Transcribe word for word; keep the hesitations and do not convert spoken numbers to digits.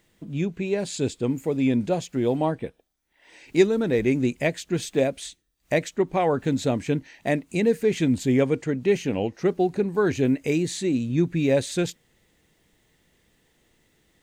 U P S system for the industrial market, eliminating the extra steps, extra power consumption, and inefficiency of a traditional triple conversion A C U P S system.